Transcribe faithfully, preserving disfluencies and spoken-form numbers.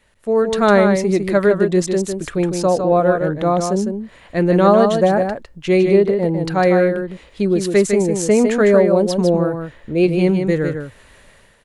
Four times he had covered the distance between Saltwater and Dawson, and the knowledge that, jaded and tired, he was facing the same trail once more made him bitter.